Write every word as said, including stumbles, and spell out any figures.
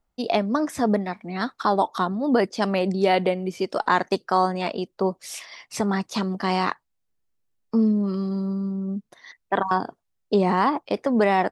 I- Emang sebenarnya kalau kamu baca media dan di situ artikelnya itu semacam kayak hmm, teral, ya itu berarti